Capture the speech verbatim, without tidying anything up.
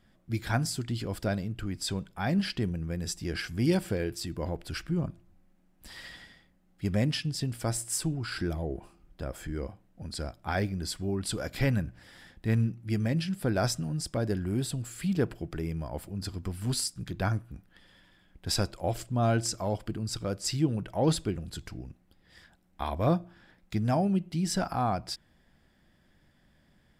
Wie kannst du dich auf deine Intuition einstimmen, wenn es dir schwerfällt, sie überhaupt zu spüren? Wir Menschen sind fast zu schlau dafür, unser eigenes Wohl zu erkennen, denn wir Menschen verlassen uns bei der Lösung vieler Probleme auf unsere bewussten Gedanken. Das hat oftmals auch mit unserer Erziehung und Ausbildung zu tun. Aber genau mit dieser Art